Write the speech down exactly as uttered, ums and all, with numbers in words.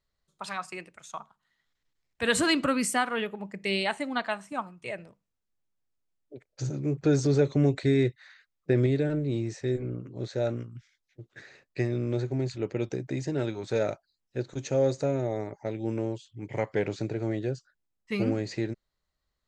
pasan a la siguiente persona. Pero eso de improvisar, rollo, como que te hacen una canción, entiendo. Pues, pues, o sea, como que te miran y dicen, o sea, n- que no sé cómo decirlo, pero te, te dicen algo, o sea, he escuchado hasta algunos raperos, entre comillas, como Sí. decir.